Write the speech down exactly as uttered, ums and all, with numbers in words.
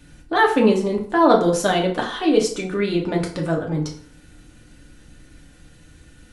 Laughing is an infallible sign of the highest degree of mental development.